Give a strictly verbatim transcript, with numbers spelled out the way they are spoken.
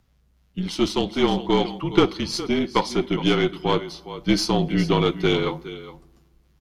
Il se sentait encore tout attristé par cette bière étroite descendue dans la terre.